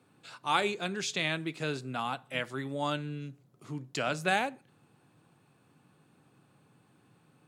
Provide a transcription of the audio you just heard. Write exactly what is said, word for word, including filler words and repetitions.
I understand because not everyone who does that